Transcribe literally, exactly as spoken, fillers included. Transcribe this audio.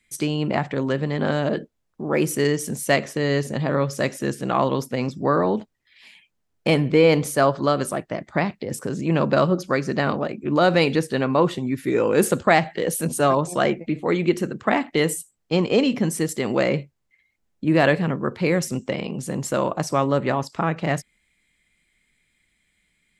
esteem after living in a racist and sexist and heterosexist and all those things world. And then self-love is like that practice, because, you know, Bell Hooks breaks it down like love ain't just an emotion you feel, it's a practice. And so it's like before you get to the practice in any consistent way, you got to kind of repair some things. And so that's why I love y'all's podcast.